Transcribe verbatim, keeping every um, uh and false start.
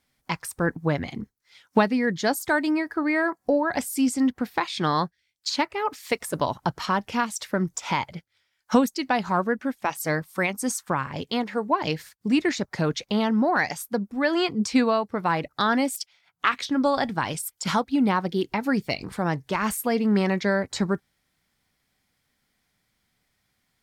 expert women. Whether you're just starting your career or a seasoned professional, check out Fixable, a podcast from TED. Hosted by Harvard professor Frances Frei and her wife, leadership coach Anne Morris, the brilliant duo provide honest, actionable advice to help you navigate everything from a gaslighting manager to re-